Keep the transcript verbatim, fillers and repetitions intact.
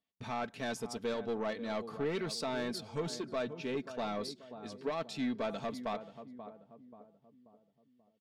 podcast that's available right now, Creator Science, hosted by Jay Clouse, is brought to you by the HubSpot.